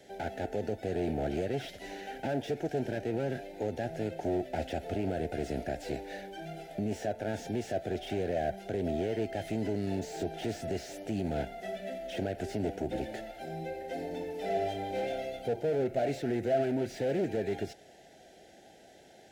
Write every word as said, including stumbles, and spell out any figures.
a capodoperei molierești a început într-adevăr odată cu acea prima reprezentație. Ni s-a transmis aprecierea premierei ca fiind un succes de stimă și mai puțin de public. Poporul Parisului vrea mai mult să râdă decât